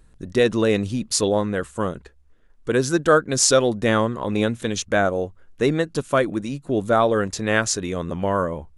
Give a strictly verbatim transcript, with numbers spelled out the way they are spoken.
The dead lay in heaps along their front. But as the darkness settled down on the unfinished battle, they meant to fight with equal valor and tenacity on the morrow.